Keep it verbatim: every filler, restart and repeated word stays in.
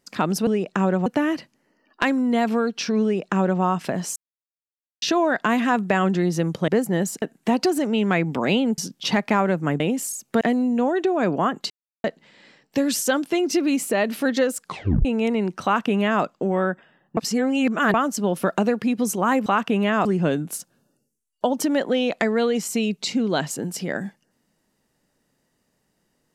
comes really out of that. I'm never truly out of office. Sure, I have boundaries in play business. That doesn't mean my brains check out of my base, but and nor do I want to. But there's something to be said for just clocking in and clocking out, or seemingly responsible for other people's live clocking out livelihoods. Ultimately, I really see two lessons here.